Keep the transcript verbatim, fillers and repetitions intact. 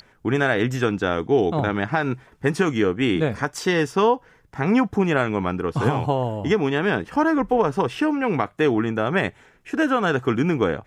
우리나라 엘지전자하고 어. 그다음에 한 벤처기업이 네. 같이 해서 당뇨폰이라는 걸 만들었어요. 어허. 이게 뭐냐면 혈액을 뽑아서 시험용 막대에 올린 다음에 휴대전화에다 그걸 넣는 거예요.